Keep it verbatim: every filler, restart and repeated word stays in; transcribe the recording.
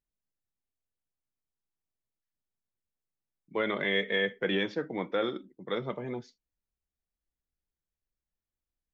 Bueno, eh, eh, experiencia como tal, comprar esas páginas.